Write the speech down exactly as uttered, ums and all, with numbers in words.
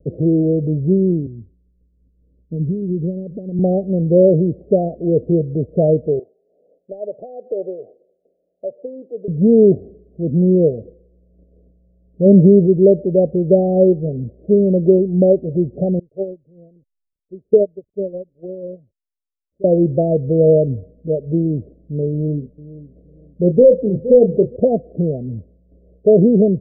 who were diseased. And Jesus went up on a mountain, and there he sat with his disciples. Now the Passover, a feast of the Jews, was near. Then Jesus lifted up his eyes, and seeing a great multitude coming towards him, he said to Philip, "Where shall we buy bread that these may eat?" But this he said to test him, for he himself